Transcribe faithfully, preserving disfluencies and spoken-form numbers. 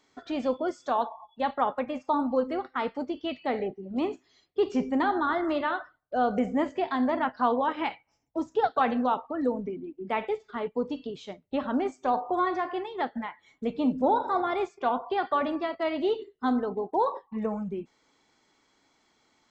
चीजों को, स्टॉक या प्रॉपर्टीज को हम बोलते हैं हाइपोथिकेट कर लेती है। मीन्स कि जितना माल मेरा बिजनेस के अंदर रखा हुआ है उसके अकॉर्डिंग वो आपको लोन दे देगी। दैट इज हाइपोथिकेशन, कि हमें स्टॉक को वहां जाके नहीं रखना है, लेकिन वो हमारे स्टॉक के अकॉर्डिंग क्या करेगी, हम लोगों को लोन देगी।